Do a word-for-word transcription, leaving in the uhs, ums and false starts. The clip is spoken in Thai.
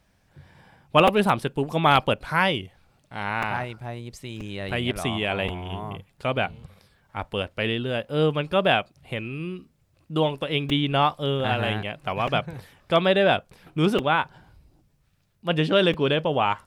วันรอบที่สามเสร็จปุ๊บก็มาเปิดไพ่อ่าไพ่ไพ่ยี่สิบสี่อะไรไพ่ยี่สิบสี่อะไรอย่างงี้ก็แบบอ่ะเปิดไปเรื่อยๆเออมันก็แบบเห็นดวงตัวเองดีเนาะเอออะไรเงี้ยแต่ว่าแบบก็ไม่ได้แบบรู้สึกว่ามันจะช่วยเลยกูได้ปะวะ